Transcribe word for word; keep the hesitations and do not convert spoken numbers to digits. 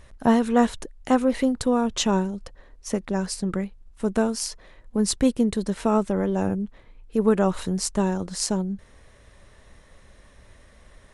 "I have left everything to our child," said Glastonbury, for thus, when speaking to the father alone, he would often style the son.